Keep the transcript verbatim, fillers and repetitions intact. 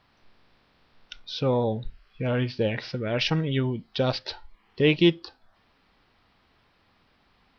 So here is the Excel version. You just take it,